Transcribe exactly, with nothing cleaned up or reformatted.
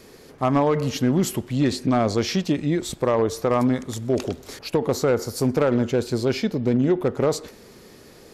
Аналогичный выступ есть на защите и с правой стороны сбоку. Что касается центральной части защиты, до нее как раз